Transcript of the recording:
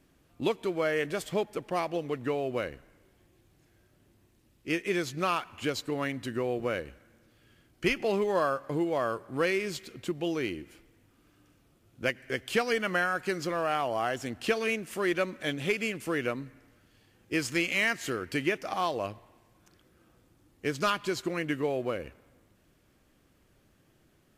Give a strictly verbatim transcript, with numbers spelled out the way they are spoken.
looked away and just hoped the problem would go away. It, it is not just going to go away. People who are, who are raised to believe that, that killing Americans and our allies and killing freedom and hating freedom is the answer to get to Allah is not just going to go away.